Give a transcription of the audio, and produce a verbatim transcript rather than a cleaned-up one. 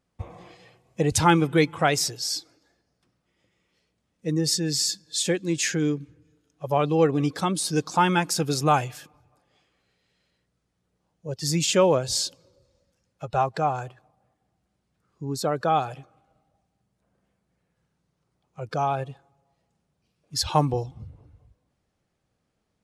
at a time of great crisis. And this is certainly true of our Lord when he comes to the climax of his life. What does he show us about God? Who is our God? Our God is humble.